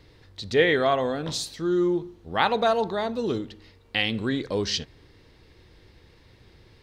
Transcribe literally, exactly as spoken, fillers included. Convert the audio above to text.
Today your auto runs through Rattle Battle Grab the Loot, Angry Ocean.